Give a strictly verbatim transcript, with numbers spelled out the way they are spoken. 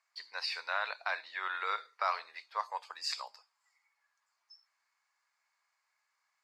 L'équipe nationale a lieu le par une victoire contre l'Islande.